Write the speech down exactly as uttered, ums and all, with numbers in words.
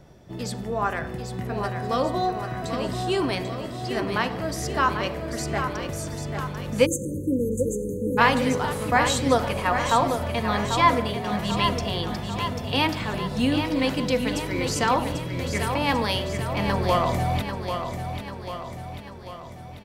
is water, is from water, the global to the human to the microscopic perspectives. This provides you a fresh look at how health and longevity can be maintained, and how you can make a difference for yourself, your family, and the world.